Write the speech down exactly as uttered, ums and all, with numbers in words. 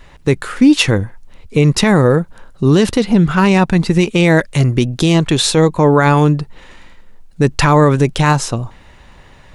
The creature, in terror, lifted him high up into the air and began to circle round the tower of the castle.